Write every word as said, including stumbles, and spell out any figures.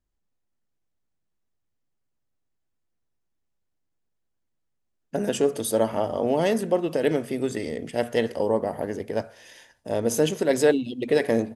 انا شفته الصراحه، وهينزل برضو تقريبا في جزء مش عارف تالت او رابع او حاجه زي كده. آه، بس انا شفت الاجزاء اللي قبل كده كانت